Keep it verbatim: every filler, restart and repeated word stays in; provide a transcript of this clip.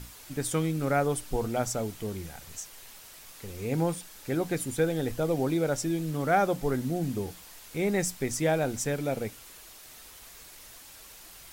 son ignorados por las autoridades. Creemos que lo que sucede en el Estado Bolívar ha sido ignorado por el mundo, en especial al ser la región